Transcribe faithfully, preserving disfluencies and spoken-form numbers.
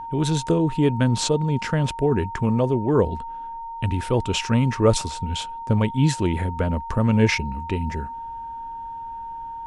It was as though he had been suddenly transported to another world, and he felt a strange restlessness that might easily have been a premonition of danger.